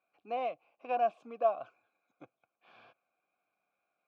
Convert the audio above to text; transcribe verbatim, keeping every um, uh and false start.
네, 해가 났습니다.